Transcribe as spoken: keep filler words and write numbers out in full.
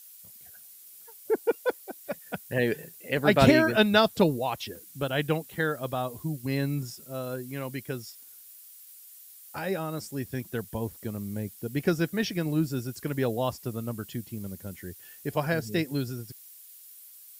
Hey, everybody, I care enough to watch it, but I don't care about who wins, uh, you know, because I honestly think they're both going to make the, because if Michigan loses, it's going to be a loss to the number two team in the country. If Ohio mm-hmm. State loses, it's